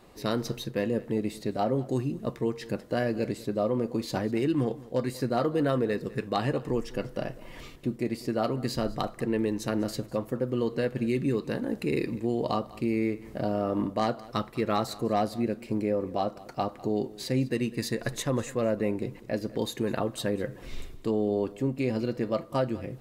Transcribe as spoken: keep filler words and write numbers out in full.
इंसान सबसे पहले अपने रिश्तेदारों को ही अप्रोच करता है। अगर रिश्तेदारों में कोई साहिब इल्म हो और रिश्तेदारों में ना मिले तो फिर बाहर अप्रोच करता है, क्योंकि रिश्तेदारों के साथ बात करने में इंसान ना सिर्फ कंफर्टेबल होता है, फिर ये भी होता है ना कि वो आपके आ, बात आपके राज को राज भी रखेंगे और बात आपको सही तरीके से अच्छा मशवरा देंगे as oppose to an outsider. तो चूँकि हज़रत वर्क़ा जो है